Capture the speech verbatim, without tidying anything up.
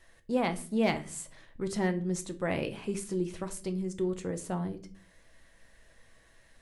Yes, yes, returned Mister Bray, hastily thrusting his daughter aside.